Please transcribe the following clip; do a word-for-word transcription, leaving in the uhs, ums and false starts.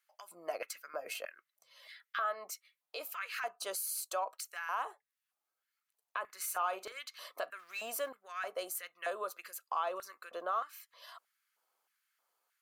of negative emotion. And if I had just stopped there and decided that the reason why they said no was because I wasn't good enough,